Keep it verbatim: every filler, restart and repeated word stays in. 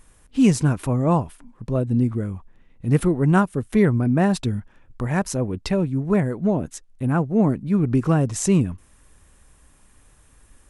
"He is not far off," replied the Negro, "and if it were not for fear of my master, perhaps I would tell you where at once, and I warrant you would be glad to see him."